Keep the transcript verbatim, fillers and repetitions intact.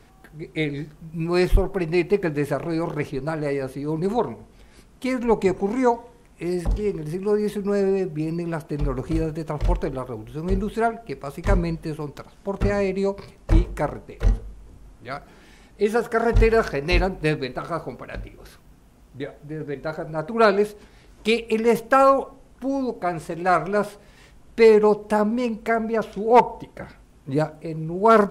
el, no es sorprendente que el desarrollo regional haya sido uniforme. ¿Qué es lo que ocurrió? Es que en el siglo diecinueve vienen las tecnologías de transporte de la revolución industrial, que básicamente son transporte aéreo y carreteras, ¿ya? Esas carreteras generan desventajas comparativas, ¿ya? Desventajas naturales, que el Estado pudo cancelarlas, pero también cambia su óptica, ¿ya? En lugar